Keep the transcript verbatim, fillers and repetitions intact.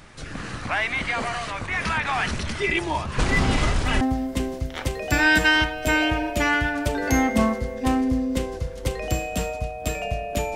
Займите оборону! Беглый огонь! Дерьмо!